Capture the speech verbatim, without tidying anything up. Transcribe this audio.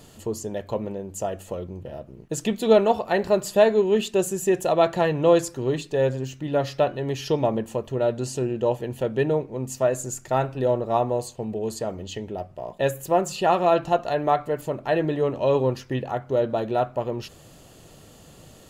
in der kommenden Zeit folgen werden. Es gibt sogar noch ein Transfergerücht, das ist jetzt aber kein neues Gerücht. Der Spieler stand nämlich schon mal mit Fortuna Düsseldorf in Verbindung, und zwar ist es Grant Leon Ramos von Borussia Mönchengladbach. Er ist zwanzig Jahre alt, hat einen Marktwert von einer Million Euro und spielt aktuell bei Gladbach im